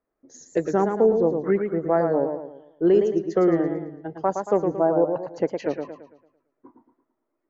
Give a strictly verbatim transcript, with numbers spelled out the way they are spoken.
Examples of Greek Revival, Late Victorian, and Classical Revival architecture.